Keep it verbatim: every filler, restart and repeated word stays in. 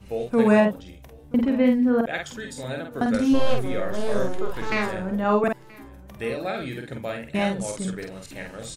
Volt technology. Backstreet's lineup professional N V Rs are a perfect example. They allow you to combine analog surveillance cameras